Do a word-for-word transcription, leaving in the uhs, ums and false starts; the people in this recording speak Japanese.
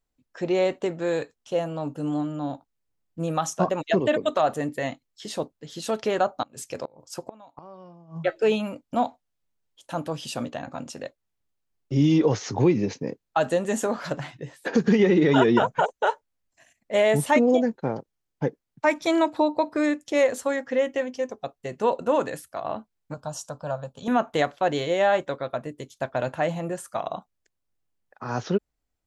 クリエイティブ系の部門のにいました。でもやってることは全然秘書秘書系だったんですけど、そこの役員の担当秘書みたいな感じで。いい、あ、すごいですね。あ、全然すごくはないです。いやいやいやいや。えー、最近なんか、はい、最近の広告系、そういうクリエイティブ系とかってど、どうですか？昔と比べて。今ってやっぱり エーアイ とかが出てきたから大変ですか？あ、それ